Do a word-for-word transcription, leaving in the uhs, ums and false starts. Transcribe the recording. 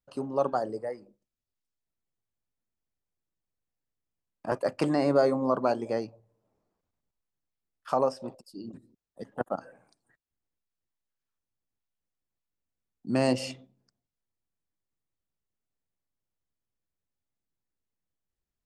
يوم الاربع اللي جاي. هتاكلنا ايه بقى يوم الاربع اللي جاي؟ خلاص متفقين. اتفقنا. ماشي.